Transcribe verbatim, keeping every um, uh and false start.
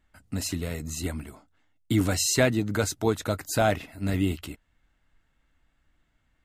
населяет землю, и воссядет Господь как царь навеки.